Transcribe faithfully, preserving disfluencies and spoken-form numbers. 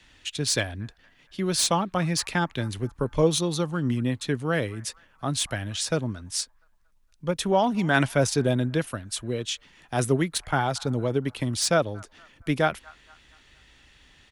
To send, he was sought by his captains with proposals of remunerative raids on Spanish settlements. But to all he manifested an indifference which, as the weeks passed and the weather became settled, begot